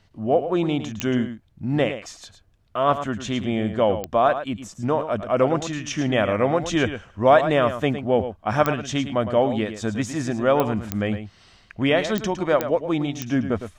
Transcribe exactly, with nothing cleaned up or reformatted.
what we need to do next after achieving a goal. But it's not, I, I don't want you to tune out. I don't want you to right now think, well, I haven't achieved my goal yet, so this isn't relevant for me. We actually talk about what we need to do before